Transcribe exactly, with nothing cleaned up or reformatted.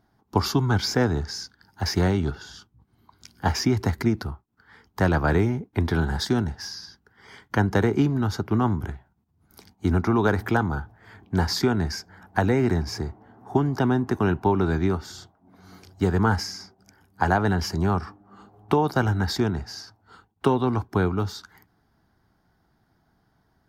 por sus mercedes hacia ellos. Así está escrito: te alabaré entre las naciones, cantaré himnos a tu nombre. Y en otro lugar exclama: naciones, alégrense juntamente con el pueblo de Dios. Y además, alaben al Señor todas las naciones, todos los pueblos